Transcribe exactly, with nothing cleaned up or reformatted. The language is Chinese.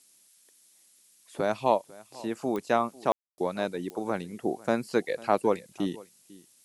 随后其父将教主国内的一部分领土分赐给他做领地。